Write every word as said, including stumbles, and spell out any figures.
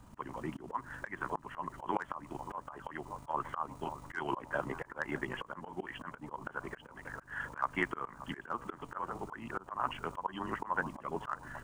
vagyunk a régióban. Egészen pontosan az olajszállítónak, tartályhajókkal szállított kőolajtermékekre érvényes az embargó, és nem pedig a vezetékes termékekre. Tehát két kivételt döntött el az Európai Tanács tavaly júniusban, az egyik Magyarország,